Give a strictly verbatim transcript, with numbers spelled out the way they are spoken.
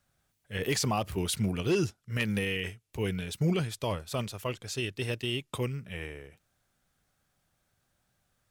Øh, ikke så meget på smugleriet, men øh, på en øh, smuglerhistorie, sådan så folk kan se, at det her, det er ikke kun... Øh,